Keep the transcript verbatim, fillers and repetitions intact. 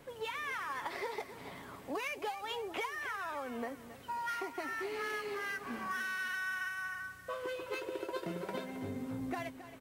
Yeah! We're going down! Got it, got it.